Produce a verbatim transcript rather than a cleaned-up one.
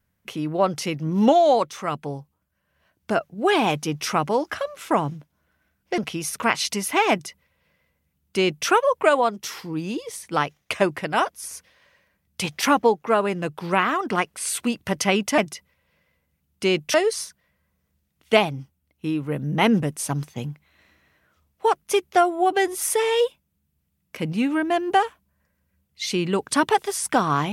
He wanted more trouble. But where did trouble come from? Monkey scratched his head. Did trouble grow on trees, like coconuts? Did trouble grow in the ground, like sweet potato? Did trouble? Then he remembered something. What did the woman say? Can you remember? She looked up at the sky